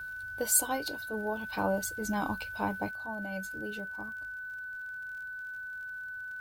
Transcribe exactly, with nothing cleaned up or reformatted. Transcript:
The site of the Water Palace is now occupied by Colonnades Leisure Park.